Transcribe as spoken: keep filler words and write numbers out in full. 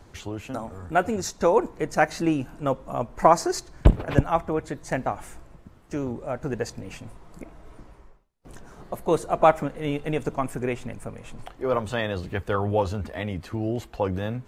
Solution? No, or? Nothing is stored. It's actually you know, uh, processed, and then afterwards it's sent off to uh, to the destination. Okay. Of course, apart from any, any of the configuration information. Yeah, what I'm saying is, like, if there wasn't any tools plugged in,